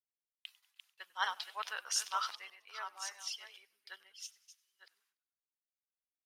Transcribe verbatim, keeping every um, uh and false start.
Benannt wurde es nach den ehemals hier lebenden Nächsten.